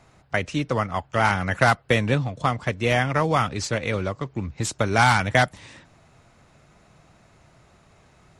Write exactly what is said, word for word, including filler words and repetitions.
ไปที่ตะวันออกกลางนะครับเป็นเรื่องของความขัดแย้งระหว่างอิสราเอลแล้วก็กลุ่มฮิซบอลลาห์นะครับ